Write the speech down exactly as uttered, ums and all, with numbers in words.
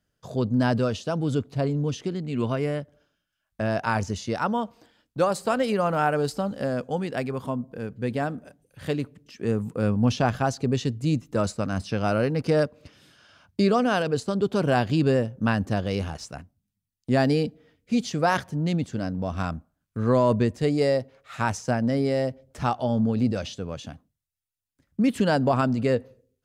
خود نداشتن بزرگترین مشکل نیروهای ارزشیه. اما داستان ایران و عربستان امید اگه بخوام بگم خیلی مشخص که بشه دید داستان از چه قراره، اینه که ایران و عربستان دو تا رقیب منطقه‌ای هستن، یعنی هیچ وقت نمیتونن با هم رابطه حسنه تعاملی داشته باشن. میتونن با هم دیگه